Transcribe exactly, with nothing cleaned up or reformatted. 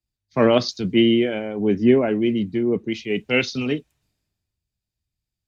for us to be uh, with you. I really do appreciate personally.